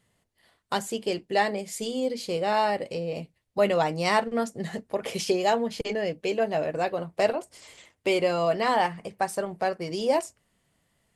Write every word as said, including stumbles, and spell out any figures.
Así que el plan es ir, llegar, eh, bueno, bañarnos, porque llegamos lleno de pelos, la verdad, con los perros. Pero nada, es pasar un par de días.